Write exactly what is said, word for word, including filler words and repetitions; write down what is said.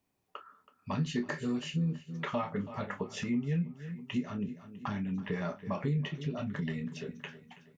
Manche Kirchen tragen Patrozinien, die an einen der Marientitel angelehnt sind.